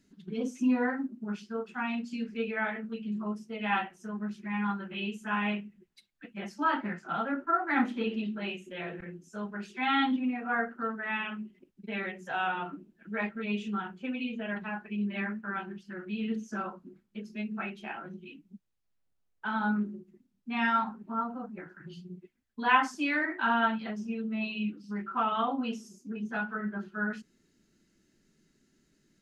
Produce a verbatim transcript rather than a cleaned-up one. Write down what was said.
This year, we're still trying to figure out if we can host it at Silver Strand on the Bay side. But guess what? There's other programs taking place there. There's the Silver Strand Junior Guard program. There's um, recreational activities that are happening there for underserved youth. So it's been quite challenging. Um, now, well, I'll go here first. Last year, uh, as you may recall, we, we suffered the first